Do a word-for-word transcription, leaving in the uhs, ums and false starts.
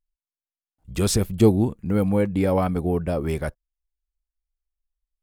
Joseph Njogu niwe mwendia wa migunda wĩ Gatũndũ.